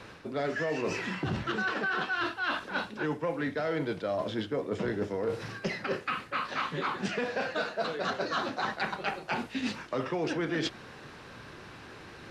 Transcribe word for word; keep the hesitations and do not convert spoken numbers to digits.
No problem. He'll probably go into darts. He's got the figure for it. Of course, with this